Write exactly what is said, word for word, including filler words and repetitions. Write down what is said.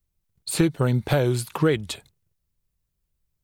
Superimposed grid.